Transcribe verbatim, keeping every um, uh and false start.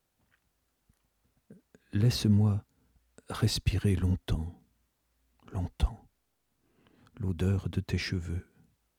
Laisse-moi respirer longtemps, longtemps, l'odeur de tes cheveux,